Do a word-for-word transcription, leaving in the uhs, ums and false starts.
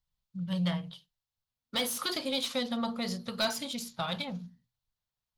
Verdade. Mas escuta, eu queria te perguntar uma coisa. Tu gosta de história?